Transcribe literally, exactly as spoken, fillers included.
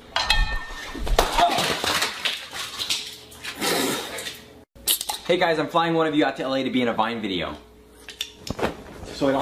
Hey guys, I'm flying one of you out to L A to be in a Vine video. So I don't